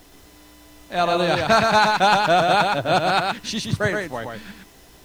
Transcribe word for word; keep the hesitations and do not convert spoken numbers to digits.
Hallelujah. She's praying for you.